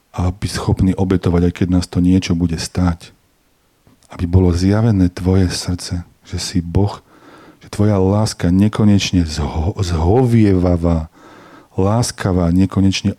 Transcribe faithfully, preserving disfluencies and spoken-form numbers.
a byť schopný obetovať, aj keď nás to niečo bude stáť. Aby bolo zjavené tvoje srdce, že si Boh, že tvoja láska nekonečne zho- zhovievavá, láskavá, nekonečne